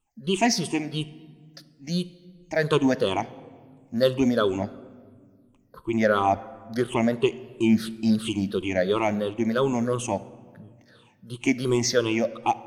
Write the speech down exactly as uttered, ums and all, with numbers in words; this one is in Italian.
di file system di, di trentadue tera nel duemilauno, quindi era virtualmente inf infinito, direi. Ora nel duemilauno non so di che dimensione io